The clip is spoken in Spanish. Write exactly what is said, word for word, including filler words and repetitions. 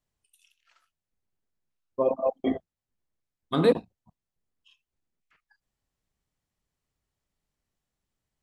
¿Mande?